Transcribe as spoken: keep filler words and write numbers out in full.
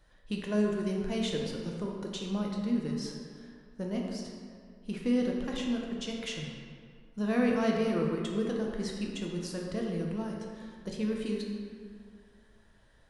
He glowed with impatience at the thought that she might do this. The next, he feared a passionate rejection, the very idea of which withered up his future with so deadly a blight that he refused.